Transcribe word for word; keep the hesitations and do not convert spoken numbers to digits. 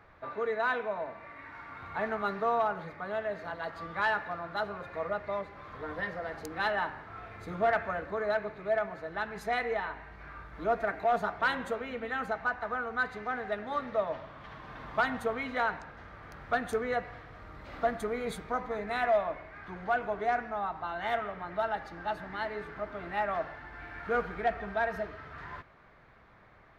Cura Hidalgo, ahí nos mandó a los españoles a la chingada, con ondazos los corrió a todos los franceses a la chingada. Si fuera por el Cura Hidalgo tuviéramos en la miseria. Y otra cosa, Pancho Villa y Emiliano Zapata fueron los más chingones del mundo. Pancho Villa, Pancho Villa, Pancho Villa y su propio dinero tumbó al gobierno, a Madero lo mandó a la chingada su madre y su propio dinero. Yo lo que quería tumbar es el